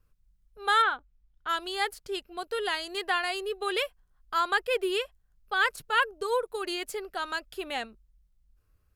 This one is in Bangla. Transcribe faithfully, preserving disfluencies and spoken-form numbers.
মা, আমি আজ ঠিকমতো লাইনে দাঁড়াইনি বলে আমাকে দিয়ে পাঁচ পাক দৌড় করিয়েছেন কামাক্ষী ম্যাম।